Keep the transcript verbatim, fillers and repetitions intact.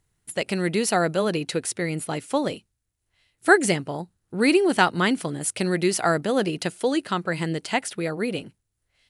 that can reduce our ability to experience life fully. For example, reading without mindfulness can reduce our ability to fully comprehend the text we are reading.